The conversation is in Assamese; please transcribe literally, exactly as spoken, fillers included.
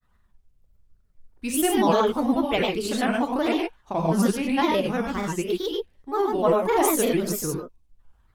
পিছে মদনসমূহ প্ৰেক্টিশ্যনাৰসকলে সহযোগিতা এঘৰ ভাজ দেখি মই বৰ আচৰিত হৈছোঁ।